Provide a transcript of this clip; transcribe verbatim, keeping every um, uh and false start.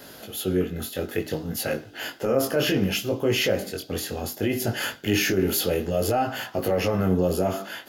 — с уверенностью ответил инсайдер. «Тогда скажи мне, что такое счастье?» — спросил австрийца, прищурив свои глаза, отраженные в глазах